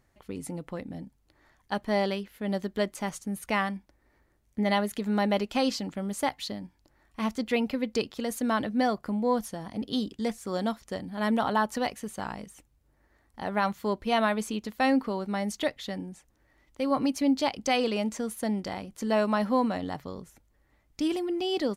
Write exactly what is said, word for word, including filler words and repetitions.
freezing appointment. Up early for another blood test and scan. And then I was given my medication from reception. I have to drink a ridiculous amount of milk and water and eat little and often, and I'm not allowed to exercise. At around four p.m. I received a phone call with my instructions. They want me to inject daily until Sunday to lower my hormone levels. Dealing with needles